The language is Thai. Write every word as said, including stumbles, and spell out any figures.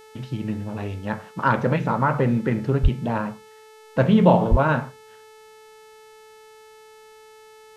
อีกทีหนึ่งอะไรอย่างเงี้ยมันอาจจะไม่สามารถเป็นเป็นธุรกิจได้แต่พี่บอกเลยว่า